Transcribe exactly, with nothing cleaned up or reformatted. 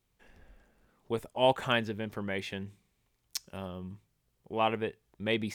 with all kinds of information. Um, a lot of it may be